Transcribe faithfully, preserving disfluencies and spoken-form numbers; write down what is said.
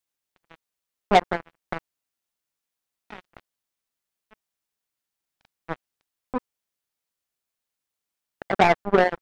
about where